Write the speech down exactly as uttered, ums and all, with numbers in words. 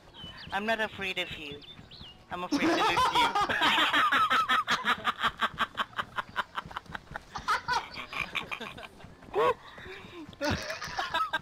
I'm not afraid of you. I'm afraid to lose you.